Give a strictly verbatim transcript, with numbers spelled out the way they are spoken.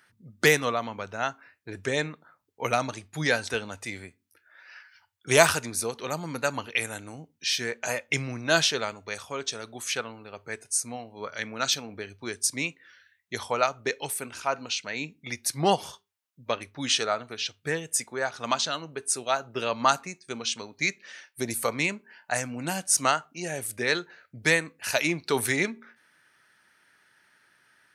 בין עולם המדע לבין עולם הריפוי האלטרנטיבי. ויחד עם זאת, עולם המדע מראה לנו שהאמונה שלנו ביכולת של הגוף שלנו לרפא את עצמו, והאמונה שלנו בריפוי עצמי, יכולה באופן חד משמעי לתמוך בריפוי שלנו ולשפר את סיכויי ההחלמה שלנו בצורה דרמטית ומשמעותית, ולפעמים האמונה עצמה היא ההבדל בין חיים טובים